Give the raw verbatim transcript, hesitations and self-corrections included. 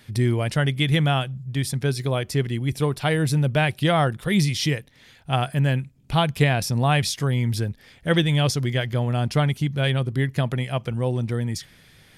do. I try to get him out, do some physical activity. We throw tires in the backyard, crazy shit. Uh, and then podcasts and live streams and everything else that we got going on, trying to keep uh, you know the Beard Company up and rolling during these